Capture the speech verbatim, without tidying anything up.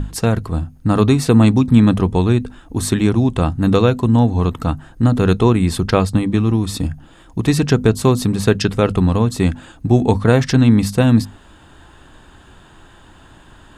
церкви народився майбутній митрополит у селі Рута, недалеко Новгородка, на території сучасної Білорусі. У тисяча п'ятсот сімдесят четвертому році був охрещений місцевим